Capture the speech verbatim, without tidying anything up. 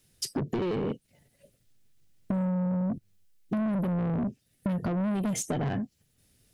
くて、うん、今でもなんか思い出したら